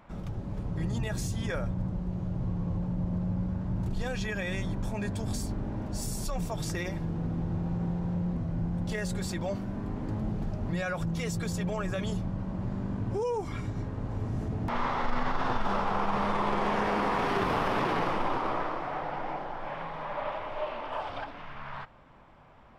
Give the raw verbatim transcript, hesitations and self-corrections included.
une inertie euh, bien gérée, il prend des tours sans forcer. Qu'est-ce que c'est bon! Mais alors qu'est-ce que c'est bon les amis! Ouh!